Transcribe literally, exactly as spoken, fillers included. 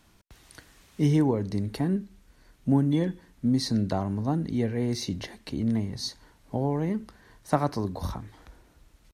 Ihi war din kan, Munir mmi-s n Dda Remḍan yerra-as i Jack, yenna-as: Ɣur-i, taɣaḍt deg uxxam.